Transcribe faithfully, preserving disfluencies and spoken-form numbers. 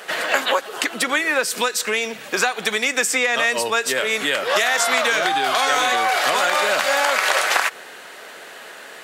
What? Do we need a split screen? Is that? Do we need the C N N Uh-oh. split yeah, screen? Yeah. Yes, we do. Yeah, we do. All yeah, right. We do. All right. Yeah.